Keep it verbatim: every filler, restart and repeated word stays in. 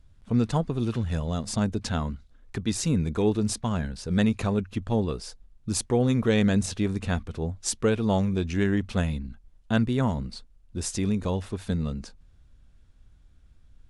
From the top of a little hill outside the town could be seen the golden spires and many-coloured cupolas, the sprawling grey immensity of the capital spread along the dreary plain, and beyond, the steely Gulf of Finland.